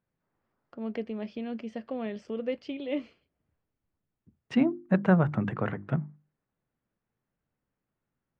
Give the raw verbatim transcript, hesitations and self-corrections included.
Como que te imagino quizás como en el sur de Chile. Sí, está bastante correcto.